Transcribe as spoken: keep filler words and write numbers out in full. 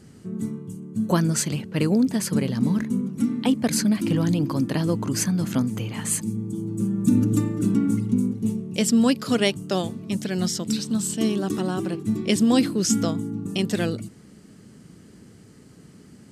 Cuando se les pregunta sobre el amor, hay personas que lo han encontrado cruzando fronteras. Es muy correcto entre nosotros, no sé la palabra, es muy justo entre